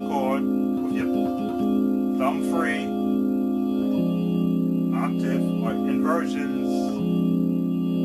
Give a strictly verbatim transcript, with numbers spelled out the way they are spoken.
chord with your thumb free, octave or inversions.